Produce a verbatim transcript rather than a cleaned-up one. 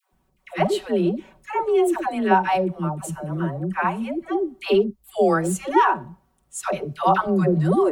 Eventually, karamihan sa kanila ay pumapasa naman kahit nag-take four sila. So ito ang good news.